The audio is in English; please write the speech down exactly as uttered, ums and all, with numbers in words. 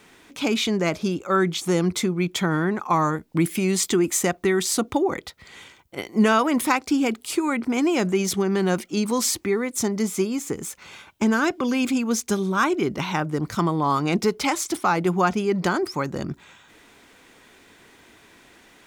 indication that he urged them to return or refuse to accept their support. No, in fact, he had cured many of these women of evil spirits and diseases, and I believe he was delighted to have them come along and to testify to what he had done for them.